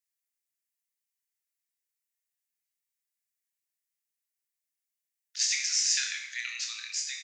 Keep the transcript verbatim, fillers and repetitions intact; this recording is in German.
Das Ding ist, es ist ja irgendwie in unseren Instinkten